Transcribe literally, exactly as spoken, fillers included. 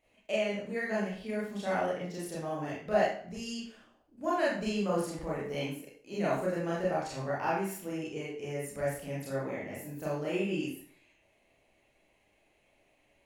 And we're going to hear from Charlotte in just a moment. But the one of the most important things, you know, for the month of October, obviously it is breast cancer awareness. And so ladies,